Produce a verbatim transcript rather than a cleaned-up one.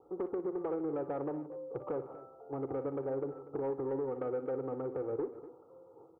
പ്രത്യേകിച്ചൊന്നും പറയുന്നില്ല, കാരണം ഓഫ്കോഴ്സ് മോൻ്റെ ബ്രദറിൻ്റെ ഗൈഡൻസ് ത്രൂ ഔട്ട് ഉള്ളത് കൊണ്ട് അതെന്തായാലും നന്നായിട്ടേ വരും.